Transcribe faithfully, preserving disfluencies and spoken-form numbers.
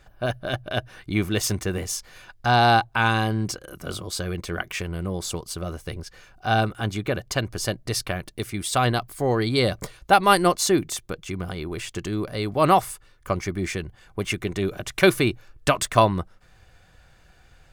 you've listened to this. Uh, and there's also interaction and all sorts of other things. Um, and you get a ten percent discount if you sign up for a year. That might not suit, but you may wish to do a one-off contribution, which you can do at ko fi dot com